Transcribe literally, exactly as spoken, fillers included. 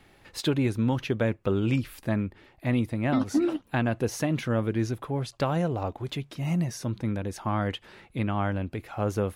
study is much about belief than anything else. Mm-hmm. And at the centre of it is, of course, dialogue, which again is something that is hard in Ireland because of